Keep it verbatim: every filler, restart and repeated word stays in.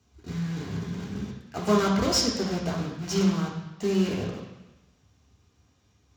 в вопросы ТВ, там, Дима, ты